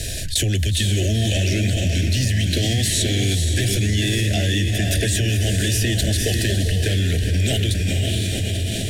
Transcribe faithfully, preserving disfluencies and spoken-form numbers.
Sur le petit de roue, un jeune homme de dix-huit ans, ce dernier a été très sérieusement blessé et transporté à l'hôpital Nord de